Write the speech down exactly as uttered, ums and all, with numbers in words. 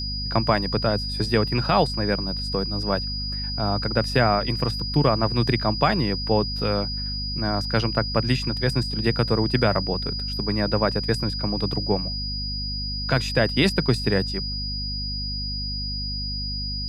компании пытаются все сделать in-house, наверное, это стоит назвать, когда вся инфраструктура, она внутри компании под, скажем так, под личной ответственностью людей, которые у тебя работают, чтобы не отдавать ответственность кому-то другому. Как считаете, есть такой стереотип?